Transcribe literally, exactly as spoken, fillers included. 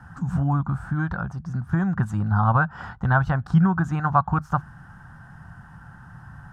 wohl gefühlt, als ich diesen Film gesehen habe. Den habe ich ja im Kino gesehen und war kurz davor,